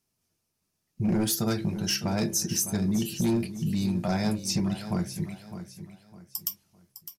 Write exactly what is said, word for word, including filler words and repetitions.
In Österreich und der Schweiz ist der Milchling wie in Bayern ziemlich häufig.